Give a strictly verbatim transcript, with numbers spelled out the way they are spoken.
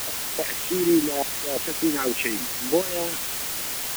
تأثیری لە سیاسەتی ناوچەی بۆیە